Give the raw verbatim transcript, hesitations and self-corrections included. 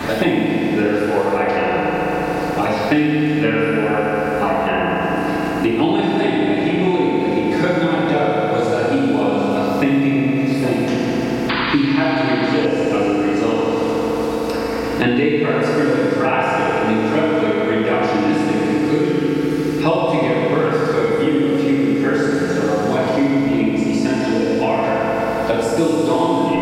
I think, therefore I can. I think, therefore I can. The only thing that he believed that he could not doubt was that he was a thinking thing. He had to exist as a result. And Descartes' fairly drastic and incredibly reductionistic conclusion helped to give birth to a view of human persons, or of what human beings essentially are, that still dominates